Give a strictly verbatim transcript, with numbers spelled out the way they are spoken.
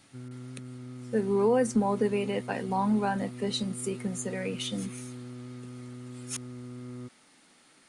The rule is motivated by long-run efficiency considerations.